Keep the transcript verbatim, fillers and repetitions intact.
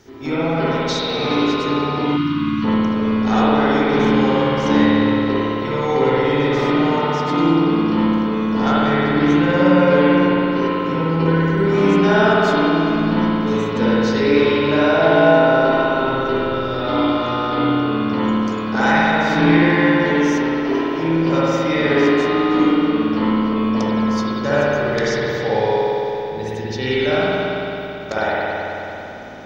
You're exposed to our uniforms and your uniforms too. I'm a prisoner, you're a prisoner too, Mister Jailer. I have fears, you have fears too. So that's progression for Mister Jailer. Bye.